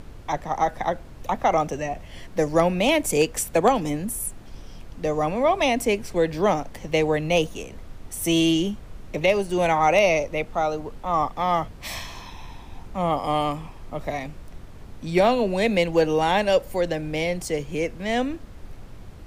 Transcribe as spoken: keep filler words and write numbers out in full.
I, I, I, I caught on to that. The romantics, the Romans, the Roman romantics were drunk. They were naked. See, if they was doing all that, they probably would. Uh-uh. Uh-uh. Okay. Young women would line up for the men to hit them.